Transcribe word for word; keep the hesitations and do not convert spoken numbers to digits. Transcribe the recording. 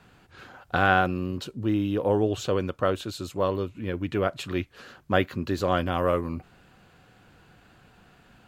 And we are also in the process as well of, you know, we do actually make and design our own